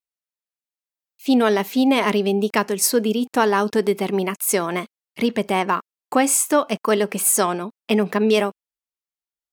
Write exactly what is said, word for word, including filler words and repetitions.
Fino alla fine ha rivendicato il suo diritto all'autodeterminazione. Ripeteva: questo è quello che sono e non cambierò.